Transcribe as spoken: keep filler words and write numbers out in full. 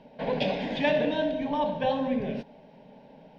Gentlemen, you are bell ringers.